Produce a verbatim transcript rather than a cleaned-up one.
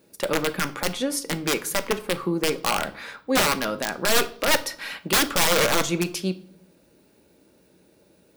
to overcome prejudice and be accepted for who they are. We all know that, right? But gay pride or L G B T